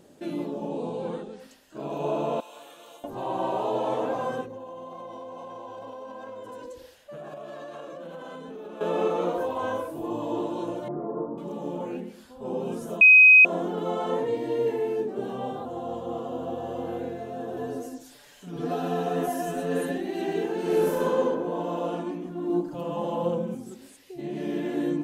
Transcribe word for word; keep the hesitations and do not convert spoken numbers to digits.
Lord, God of our God, heaven and earth are full of glory. Hosanna in the highest. Blessed is the one who comes in